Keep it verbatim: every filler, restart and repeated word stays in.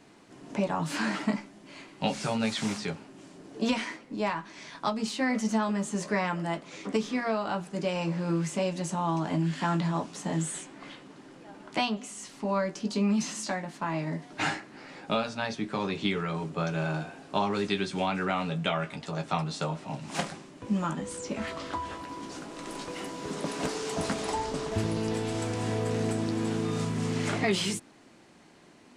paid off. Well, tell him thanks from me, too. Yeah, yeah. I'll be sure to tell Missus Graham that the hero of the day who saved us all and found help says, thanks for teaching me to start a fire. Well, it's nice to be called a hero, but uh, all I really did was wander around in the dark until I found a cell phone. Modest, too. Heard you